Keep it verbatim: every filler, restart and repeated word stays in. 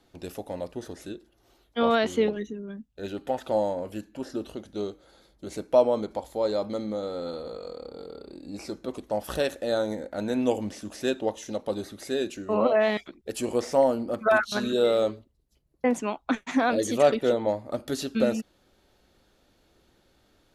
défaut qu'on a tous aussi. Parce Ouais, que, c'est vrai, c'est vrai. et je pense qu'on vit tous le truc de, je sais pas moi, mais parfois il y a même, euh, il se peut que ton frère ait un, un énorme succès, toi que tu n'as pas de succès, et tu vois, Ouais, et tu ressens un, un bah, petit, euh, honnêtement, un petit truc. exactement, un petit pince.